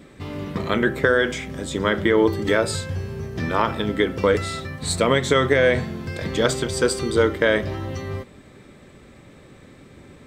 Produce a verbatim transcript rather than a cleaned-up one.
Undercarriage, as you might be able to guess, not in a good place. Stomach's okay, digestive system's okay.